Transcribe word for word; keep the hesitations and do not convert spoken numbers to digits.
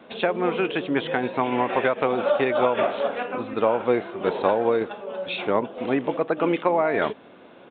Chciałbym życzyć mieszkańcom powiatu olskiego zdrowych, wesołych świąt, no i bogatego Mikołaja.